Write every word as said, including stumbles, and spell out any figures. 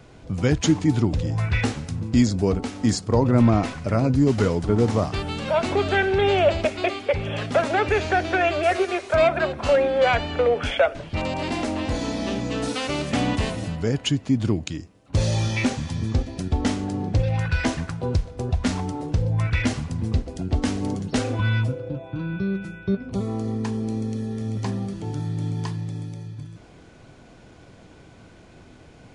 Večiti drugi. Izbor iz programa Radio Beograda dva. Kako da ne? Pa znate šta, to je jedini program koji ja slušam. Večiti drugi.